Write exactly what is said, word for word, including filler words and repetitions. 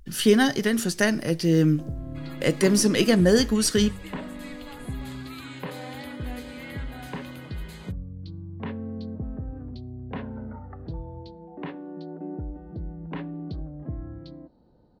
Fjender i den forstand, at, øh, at dem, som ikke er med i Guds rige.